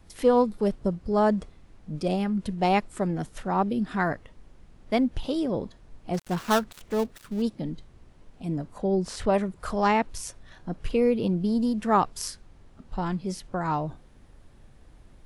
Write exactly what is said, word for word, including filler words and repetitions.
filled with the blood dammed back from the throbbing heart, then paled as the heart strokes weakened, and the cold sweat of collapse appeared in beady drops upon his brow.